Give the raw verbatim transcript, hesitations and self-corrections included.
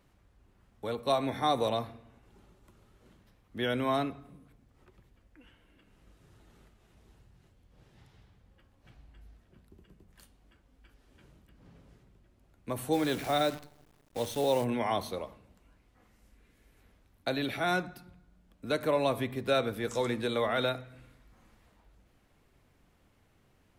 وإلقاء محاضرة بعنوان مفهوم الإلحاد وصوره المعاصرة. الإلحاد ذكر الله في كتابه في قوله جل وعلا: